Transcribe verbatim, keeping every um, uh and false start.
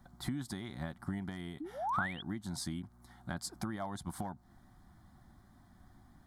Tuesday at Green Bay Hyatt Regency. That's three hours before